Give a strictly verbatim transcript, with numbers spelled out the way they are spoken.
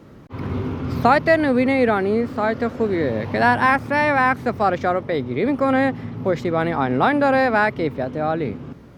سایت نوین ایرانی سایت خوبیه که در اسرع وقت سفارش‌ها رو پیگیری میکنه، پشتیبانی آنلاین داره و کیفیت عالی.